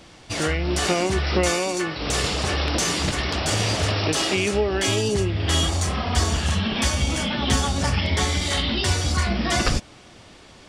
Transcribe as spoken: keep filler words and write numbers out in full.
Train come from this evil rain.